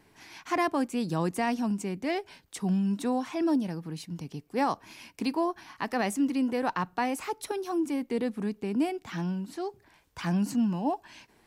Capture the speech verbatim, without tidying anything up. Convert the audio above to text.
할아버지 여자 형제들 종조 할머니라고 부르시면 되겠고요. 그리고 아까 말씀드린 대로 아빠의 사촌 형제들을 부를 때는 당숙, 당숙모,